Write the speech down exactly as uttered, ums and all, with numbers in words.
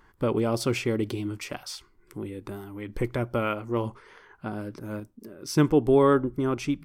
but we also shared a game of chess. We had uh, we had picked up a real uh, uh, simple board, you know, cheap